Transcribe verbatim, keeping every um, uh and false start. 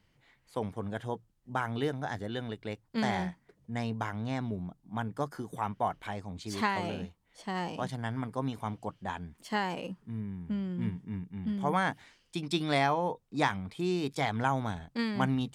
ส่งผลกระทบบางเรื่องก็อาจจะเรื่องเล็กๆแต่ในบางแง่มุมมันก็คือความปลอดภัยของชีวิตเขาเลยใช่เพราะฉะนั้นมันก็มีความกดดันใช่อืมอืมอืมอืมเพราะว่าจริงๆแล้วอย่างที่แจมเล่ามามันมี